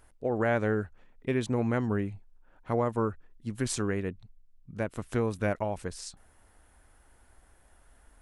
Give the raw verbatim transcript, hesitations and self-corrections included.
or rather, it is no memory, however eviscerated, that fulfills that office.